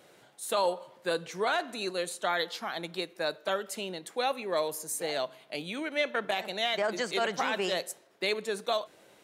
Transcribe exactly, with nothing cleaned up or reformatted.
So the drug dealers started trying to get the thirteen and twelve year olds to sell. And you remember back in that, They'll just in go the to projects, juvie. They would just go.